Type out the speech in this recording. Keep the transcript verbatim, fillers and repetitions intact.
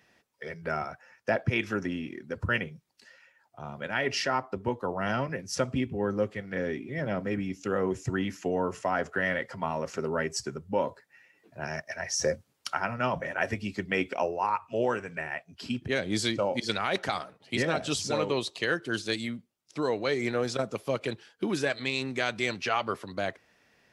and uh, that paid for the the printing. Um, and I had shopped the book around, and some people were looking to, you know, maybe throw three, four, five grand at Kamala for the rights to the book. And I and I said, I don't know, man. I think he could make a lot more than that and keep it. Yeah, he's a, so, he's an icon. He's yeah, not just so, one of those characters that you throw away. You know, he's not the fucking, who was that main goddamn jobber from back?